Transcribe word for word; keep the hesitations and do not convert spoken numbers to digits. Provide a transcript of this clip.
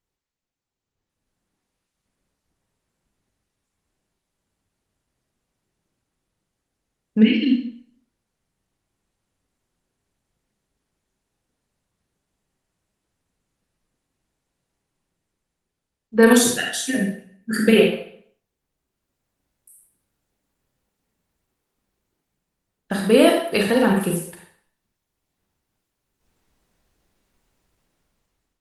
ده مش مش كده تخبية. تخبية يختلف عن الكذب.